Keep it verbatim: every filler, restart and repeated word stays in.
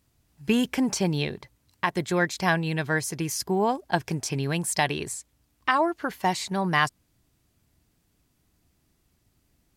Be continued at the Georgetown University School of Continuing Studies. Our professional master